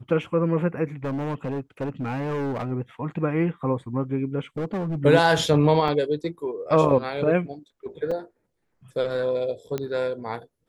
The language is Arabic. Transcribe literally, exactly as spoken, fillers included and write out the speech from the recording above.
قلت لها شوكولاته المره اللي فاتت، قالت لي ده ماما كانت كانت معايا وعجبتها، فقلت بقى ايه خلاص المره الجايه اجيب لها شوكولاته واجيب لا، لبس. عشان ماما عجبتك وعشان اه عجبت فاهم. مامتك وكده، فخدي ده معاك.